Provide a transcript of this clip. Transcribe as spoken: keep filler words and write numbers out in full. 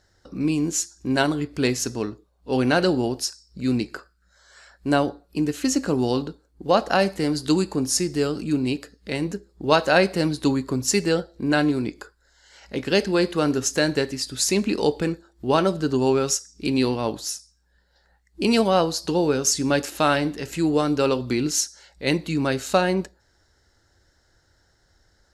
means non-replaceable, or in other words, unique. Now, in the physical world, what items do we consider unique and what items do we consider non-unique? A great way to understand that is to simply open one of the drawers in your house. In your house drawers you might find a few one dollar bills and you might find